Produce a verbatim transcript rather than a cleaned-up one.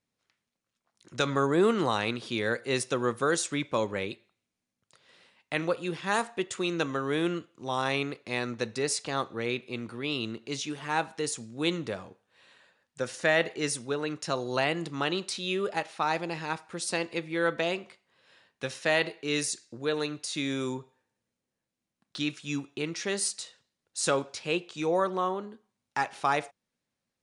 The maroon line here is the reverse repo rate. And what you have between the maroon line and the discount rate in green is you have this window. The Fed is willing to lend money to you at five point five percent if you're a bank. The Fed is willing to give you interest. So take your loan at five percent.